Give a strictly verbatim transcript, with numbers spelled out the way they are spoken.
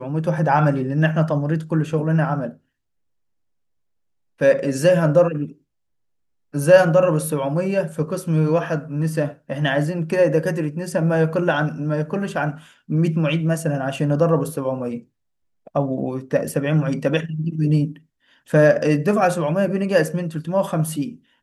أربعمية واحد عملي، لان احنا تمريض كل شغلنا عملي. فازاي هندرب ازاي هندرب ال سبعمية في قسم واحد نساء؟ احنا عايزين كده دكاترة نساء ما يقل عن ما يقلش عن مية معيد مثلا عشان ندرب ال سبعمية، او ت- سبعين معيد. طب احنا نجيب منين؟ فالدفعة سبعمية بنيجي قاسمين تلتمية وخمسين،